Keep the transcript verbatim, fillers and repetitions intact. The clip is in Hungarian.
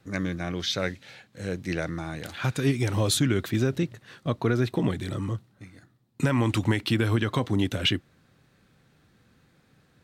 nem önállóság dilemmája. Hát igen, ha a szülők fizetik, akkor ez egy komoly dilemma. Igen. Nem mondtuk még ki, de hogy a kapunyitási